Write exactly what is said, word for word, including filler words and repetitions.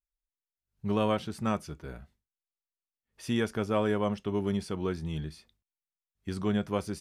Глава шестнадцатая. «Сия сказал я вам, чтобы вы не соблазнились. Изгонят вас из